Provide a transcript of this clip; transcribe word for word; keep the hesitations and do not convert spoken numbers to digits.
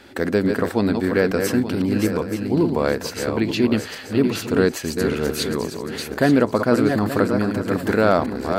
Когда в микрофон объявляют оценки, они либо улыбаются с облегчением, либо стараются сдержать слезы. Камера показывает нам фрагмент этой драмы.